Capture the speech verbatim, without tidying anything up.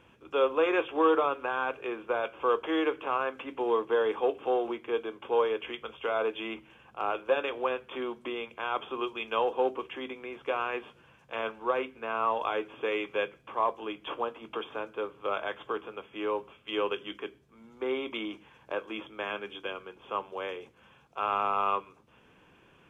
the latest word on that is that for a period of time, people were very hopeful we could employ a treatment strategy. Uh, then it went to being absolutely no hope of treating these guys. And right now, I'd say that probably twenty percent of uh, experts in the field feel that you could maybe at least manage them in some way. Um,